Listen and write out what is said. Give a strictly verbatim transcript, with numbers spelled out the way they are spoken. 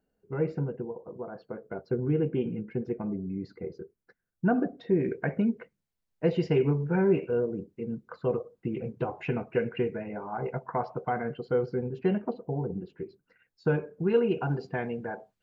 very similar to what, what I spoke about. So really being intrinsic on the use cases. Number two, I think, as you say, we're very early in sort of the adoption of generative A I across the financial services industry and across all industries. So really understanding that